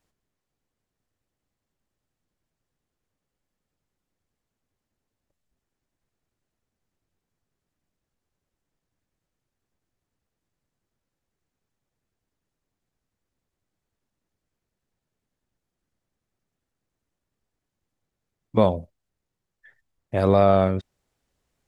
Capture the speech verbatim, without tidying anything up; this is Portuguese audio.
Bom, ela